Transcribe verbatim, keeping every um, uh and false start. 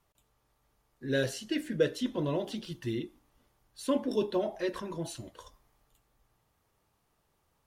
La cité fut bâtie pendant l'Antiquité, sans pour autant être un grand centre.